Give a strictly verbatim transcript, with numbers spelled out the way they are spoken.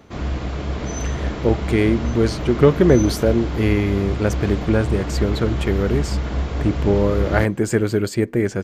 Ok, pues yo creo que me gustan eh, las películas de acción, son chéveres, tipo Agente cero cero siete, esas